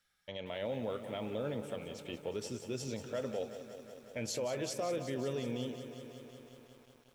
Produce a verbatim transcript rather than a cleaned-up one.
in my own work, and I'm learning from these people. This is this is incredible. And so I just thought it'd be really neat